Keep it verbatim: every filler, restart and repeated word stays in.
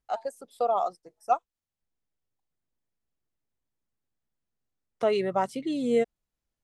اخس بسرعة قصدك صح؟ طيب ابعتيلي